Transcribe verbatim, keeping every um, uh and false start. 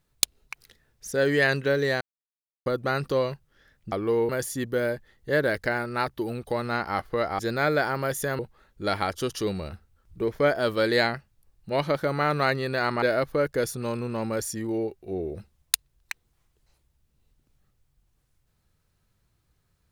Se wuiadrelia ƒe gbãtɔ alo ame si be ye ɖeka nato ŋkɔ na aƒe dzena le ame sia le hatsotso me. Ɖoƒe evelia, mɔxexe manɔ anyi ne ame ɖe eƒe kesinɔnumesiwo o.